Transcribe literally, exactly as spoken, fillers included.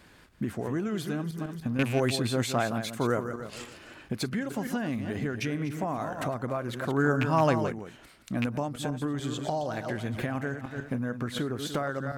before we lose them and their voices are silenced forever. It's a beautiful thing to hear Jamie Farr talk about his career in Hollywood and the bumps and bruises all actors encounter in their pursuit of stardom